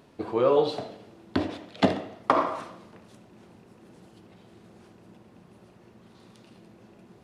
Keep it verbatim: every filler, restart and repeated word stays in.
Quills.